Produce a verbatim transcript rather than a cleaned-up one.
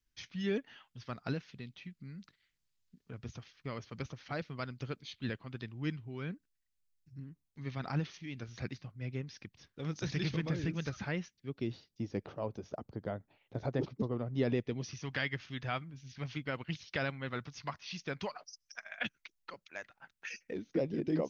Spiel und es waren alle für den Typen, oder Best of, ja, es war Best of Five, wir waren im dritten Spiel, der konnte den Win holen Mhm. und wir waren alle für ihn, dass es halt nicht noch mehr Games gibt. Damit es Dass der endlich gewinnt, vorbei das gewinnt, ist. das heißt wirklich, diese Crowd ist abgegangen. Das hat der Typ noch nie erlebt. Der muss sich so geil gefühlt haben. Es ist war ein richtig geiler Moment, weil plötzlich macht, schießt der ein Tor. Komplett. Eskaliert Der denkt sich